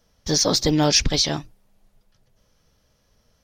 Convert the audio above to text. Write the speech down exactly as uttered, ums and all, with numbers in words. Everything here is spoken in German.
Es aus dem Lautsprecher.